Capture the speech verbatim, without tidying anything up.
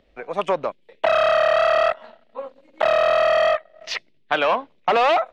ఒకసారి చూద్దాం. Hello hello